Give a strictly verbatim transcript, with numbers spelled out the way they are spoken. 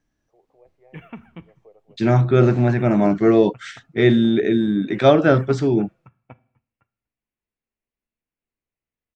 ¿Cómo, cómo hacía él? No me acuerdo cómo Yo no hacía. me acuerdo cómo hacía con la mano, pero el, el, el cabrón te da pues su,